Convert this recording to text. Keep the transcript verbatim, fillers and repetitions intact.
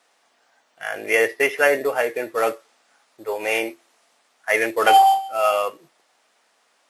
and we are specialized into high pain product domain, high pain product uh,